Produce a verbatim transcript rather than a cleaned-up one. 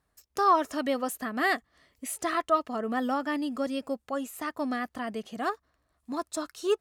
मुक्त अर्थव्यवस्थामा स्टार्टअपहरूमा लगानी गरिएको पैसाको मात्रा देखेर म चकित